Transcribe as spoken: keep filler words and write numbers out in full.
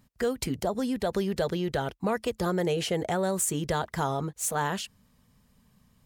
Go to www.market domination l l c dot com slash